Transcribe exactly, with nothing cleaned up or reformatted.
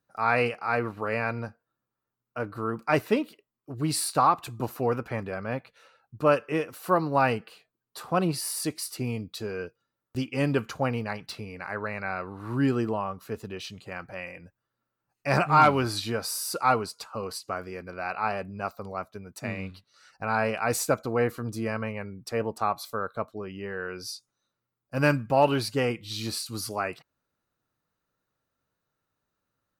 I I ran a group. I think we stopped before the pandemic, but it from like twenty sixteen to the end of twenty nineteen, I ran a really long fifth edition campaign. And mm. I was just, I was toast by the end of that. I had nothing left in the tank. Mm. And I, I stepped away from DMing and tabletops for a couple of years. And then Baldur's Gate just was like,